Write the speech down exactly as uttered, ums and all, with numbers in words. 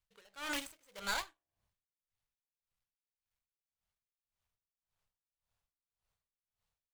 ¿Cómo me dijiste que se llamaba?